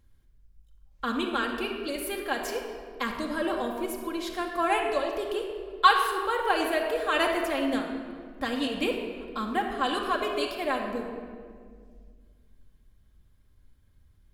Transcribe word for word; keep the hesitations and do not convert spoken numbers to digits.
আমি মার্কেটপ্লেসের কাছে এত ভালো অফিস পরিষ্কার করার দলটিকে আর সুপারভাইজারকে হারাতে চাই না, তাই এদের আমরা ভালোভাবে দেখে রাখব।